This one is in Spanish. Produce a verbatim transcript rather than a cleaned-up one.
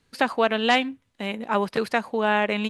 gusta jugar online? Eh, ¿a vos te gusta jugar en línea?